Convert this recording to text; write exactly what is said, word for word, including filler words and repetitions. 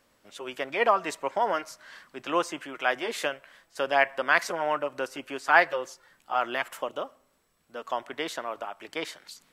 And so we can get all this performance with low C P U utilization, so that the maximum amount of the C P U cycles are left for the, the computation or the applications.